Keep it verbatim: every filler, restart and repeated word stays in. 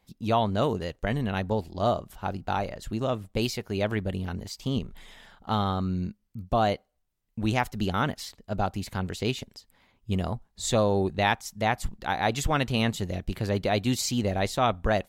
y'all know that Brendan and I both love Javi Baez. We love basically everybody on this team. Um, but we have to be honest about these conversations, you know? So that's, that's, I, I just wanted to answer that because I, I do see that. I saw Brett